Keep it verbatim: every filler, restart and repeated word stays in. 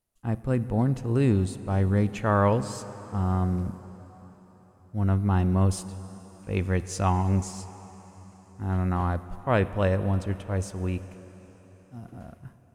I played Born to Lose by Ray Charles, um, one of my most favorite songs. I don't know, I probably play it once or twice a week.